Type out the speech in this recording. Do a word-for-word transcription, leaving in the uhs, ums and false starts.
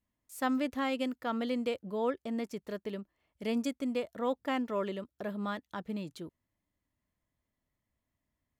സംവിധായകൻ കമലിന്റെ ഗോൾ എന്ന ചിത്രത്തിലും രഞ്ജിത്തിന്റെ റോക്ക് ആൻഡ് റോളിലും റഹ്മാൻ അഭിനയിച്ചു.